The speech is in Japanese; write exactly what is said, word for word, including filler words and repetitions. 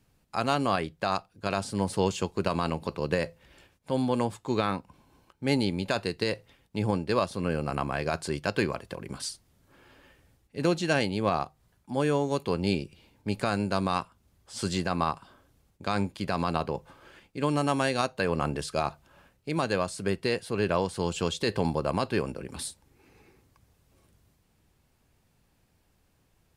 穴の開いたガラスの装飾玉のことで、トンボの複眼、目に見立てて日本ではそのような名前がついたと言われております。江戸時代には模様ごとにみかん玉、筋玉、元気玉などいろんな名前があったようなんですが、今ではすべてそれらを総称してトンボ玉と呼んでおります。